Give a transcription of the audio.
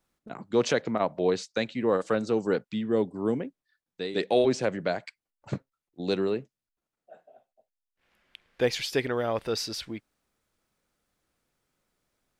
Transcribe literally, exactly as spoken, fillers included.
Now, go check them out, boys. Thank you to our friends over at B-Row Grooming. They, they always have your back, literally. Thanks for sticking around with us this week.